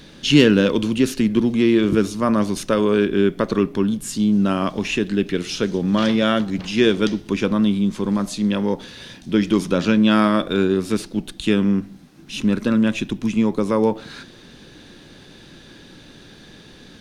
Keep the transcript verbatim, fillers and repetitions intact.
Niedzielę o dwudziestej drugiej wezwana zostały patrol policji na osiedle pierwszego maja, gdzie według posiadanych informacji miało dojść do zdarzenia ze skutkiem śmiertelnym, jak się to później okazało.